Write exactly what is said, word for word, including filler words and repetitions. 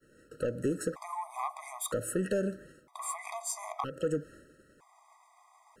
तो आप देख सकते हो यहाँ पे है उसका फिल्टर। तो फिल्टर से आपका जो